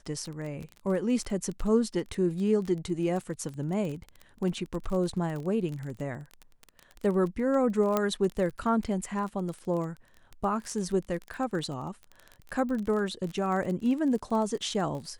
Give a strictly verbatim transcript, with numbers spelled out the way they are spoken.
disarray, or at least had supposed it to have yielded to the efforts of the maid when she proposed my awaiting her there. There were bureau drawers with their contents half on the floor, boxes with their covers off, cupboard doors ajar, and even the closet shelves,